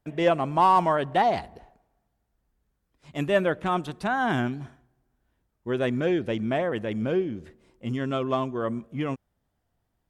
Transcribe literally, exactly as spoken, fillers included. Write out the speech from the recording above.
than being a mom or a dad. And then there comes a time where they move, they marry, they move, and you're no longer a, you don't